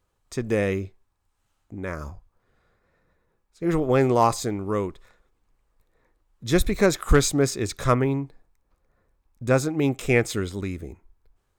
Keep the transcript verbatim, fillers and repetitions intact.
today, now. So here's what Wayne Lawson wrote. Just because Christmas is coming doesn't mean cancer is leaving.